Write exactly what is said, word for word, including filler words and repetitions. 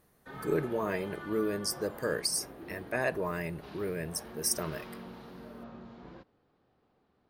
Good wine ruins the purse, and bad wine ruins the stomach.